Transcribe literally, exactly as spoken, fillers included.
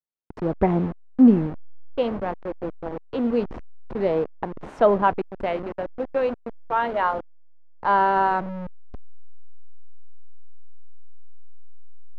to a brand new Gamewrap tutorial, in which today I'm so happy to tell you that we're going to try out um,